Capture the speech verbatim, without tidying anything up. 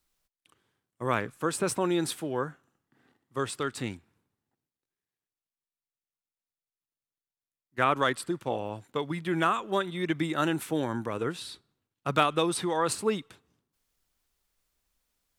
All right, First Thessalonians four, verse thirteen. God writes through Paul, "But we do not want you to be uninformed, brothers, about those who are asleep,